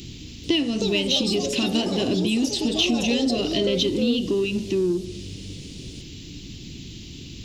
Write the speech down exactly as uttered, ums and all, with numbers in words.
That was when she discovered the abuse her children were allegedly going through.